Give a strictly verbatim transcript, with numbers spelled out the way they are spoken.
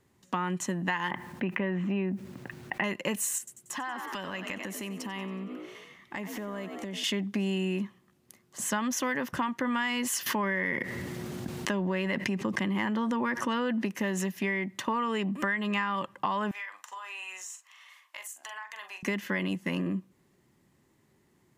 respond to that, because you, it's tough, but like at the same time, I feel like there should be some sort of compromise for the way that people can handle the workload, because if you're totally burning out all of your employees, it's they're not going to be good for anything.